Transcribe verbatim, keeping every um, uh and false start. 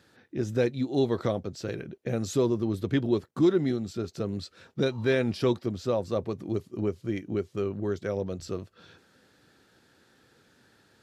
is that you overcompensated. And so that there was the people with good immune systems that then choked themselves up with, with, with the, with the worst elements of